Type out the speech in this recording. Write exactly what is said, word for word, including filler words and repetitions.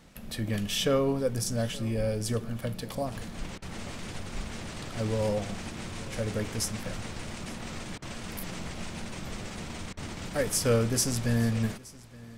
to again show that this is actually a zero point five tick clock, I will try to break this and fail. Alright, so this has been